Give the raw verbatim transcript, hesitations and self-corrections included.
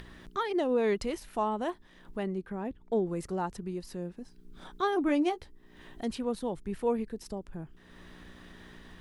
"I know where it is, father," Wendy cried, always glad to be of service. "I'll bring it," and she was off before he could stop her.